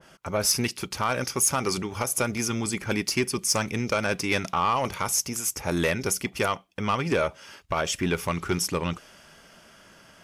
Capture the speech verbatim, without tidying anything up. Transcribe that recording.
Aber es finde ich total interessant. Also du hast dann diese Musikalität sozusagen in deiner D N A und hast dieses Talent. Es gibt ja immer wieder Beispiele von Künstlerinnen.